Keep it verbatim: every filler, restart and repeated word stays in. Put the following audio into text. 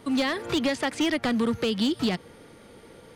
Sebelumnya, tiga saksi rekan buruh Peggy, yakni